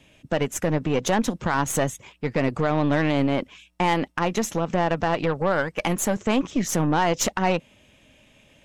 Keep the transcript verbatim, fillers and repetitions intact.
but it's going to be a gentle process. You're going to grow and learn in it. And I just love that about your work. And so thank you so much. I